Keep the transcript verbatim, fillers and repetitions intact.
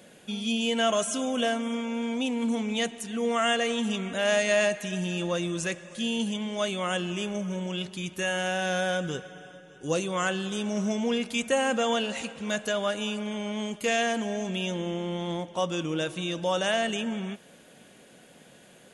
رسولا منهم يتلو عليهم آياته ويزكيهم ويعلمهم الكتاب ويعلمهم الكتاب والحكمة وإن كانوا من قبل لفي ضلال